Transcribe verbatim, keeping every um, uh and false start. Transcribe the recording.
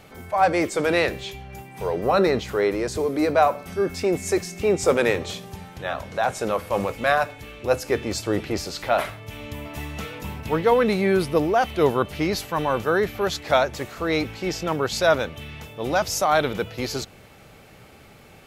and five eighths of an inch. For a one inch radius, it would be about thirteen sixteenths of an inch. Now, that's enough fun with math. Let's get these three pieces cut. We're going to use the leftover piece from our very first cut to create piece number seven. The left side of the piece is